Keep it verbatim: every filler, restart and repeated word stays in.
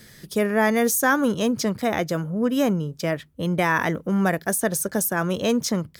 bikin ranar samun 'yancin kai a jamhuriyar Nijar, inda al'ummar ƙasar suka samu 'yancin